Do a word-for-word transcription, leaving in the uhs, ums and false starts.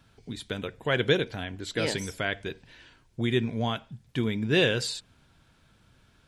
We spent a, quite a bit of time discussing yes. the fact that we didn't want doing this